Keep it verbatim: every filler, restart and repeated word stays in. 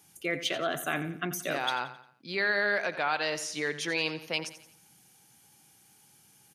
scared shitless. I'm I'm stoked. Yeah, you're a goddess. Your dream. Thanks.